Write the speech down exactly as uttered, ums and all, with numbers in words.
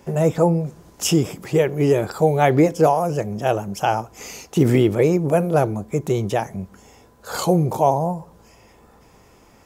Nay không chỉ hiện bây giờ không ai biết rõ rằng ra làm sao, thì vì vậy vẫn là một cái tình trạng không có